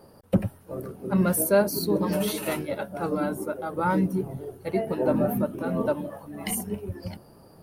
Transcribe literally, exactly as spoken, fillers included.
amasasu amushiranye atabaza abandi ariko ndamufata ndamukomeza